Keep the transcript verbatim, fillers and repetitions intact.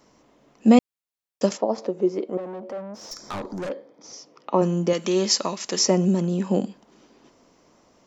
Many are forced to visit remittance outlets on their days off to send money home.